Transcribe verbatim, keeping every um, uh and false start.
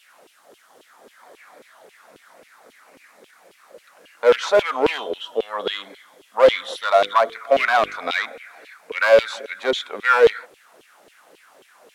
There are seven rules for the race that I'd like to point out tonight, but as just a very